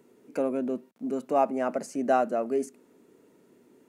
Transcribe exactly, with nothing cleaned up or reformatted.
करोगे दो, दोस्तों आप यहाँ पर सीधा आ जाओगे। इस